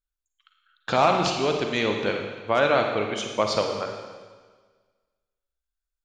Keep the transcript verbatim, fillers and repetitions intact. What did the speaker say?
Kārlis ļoti mīl tevi, vairāk par visu pasaulē.